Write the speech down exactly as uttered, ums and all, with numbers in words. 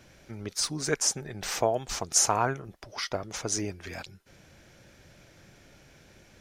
mit Zusätzen in Form von Zahlen und Buchstaben versehen werden.